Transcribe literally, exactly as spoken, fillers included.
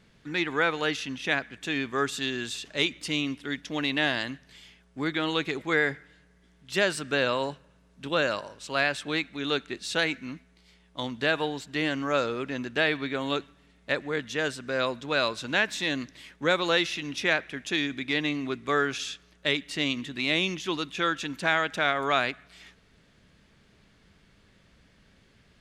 Me to Revelation chapter two, verses eighteen through twenty-nine. We're going to look at where Jezebel dwells. Last week we looked at Satan on Devil's Den Road, and today we're going to look at where Jezebel dwells. And that's in Revelation chapter two, beginning with verse eighteen. To the angel of the church in Thyatira write,